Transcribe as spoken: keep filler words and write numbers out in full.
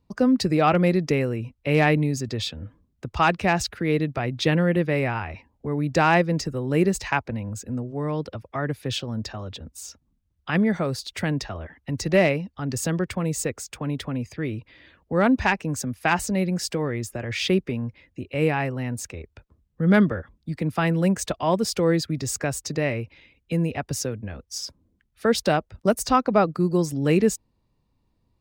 Welcome to the Automated Daily, A I News Edition, the podcast created by Generative A I, where we dive into the latest happenings in the world of artificial intelligence. I'm your host, Trend Teller, and today, on December twenty-sixth, twenty twenty-three, we're unpacking some fascinating stories that are shaping the A I landscape. Remember, you can find links to all the stories we discussed today in the episode notes. First up, let's talk about Google's latest